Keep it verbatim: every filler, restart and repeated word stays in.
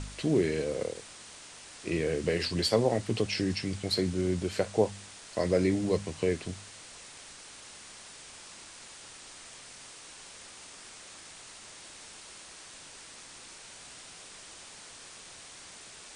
tout. Et, euh, et euh, ben, je voulais savoir un peu, toi, tu, tu me conseilles de, de faire quoi? Enfin, d'aller où à peu près et tout.